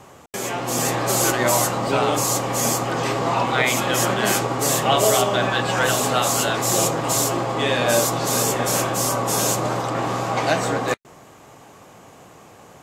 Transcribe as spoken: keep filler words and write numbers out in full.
I ain't doing that. I'll drop that bitch right on top of that floor. Yeah. That's ridiculous.